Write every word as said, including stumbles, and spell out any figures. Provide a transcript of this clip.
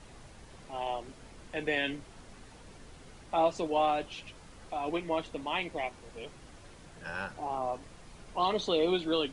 Um, and then I also watched, I uh, went and watched the Minecraft movie. Ah. Um, honestly, it was really